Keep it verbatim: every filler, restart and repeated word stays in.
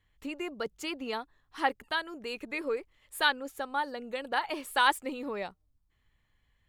ਹਾਥੀ ਦੇ ਬੱਚੇ ਦੀਆਂ ਹਰਕਤਾਂ ਨੂੰ ਦੇਖਦੇ ਹੋਏ ਸਾਨੂੰ ਸਮਾਂ ਲੰਘਣ ਦਾ ਅਹਿਸਾਸ ਨਹੀਂ ਹੋਇਆ।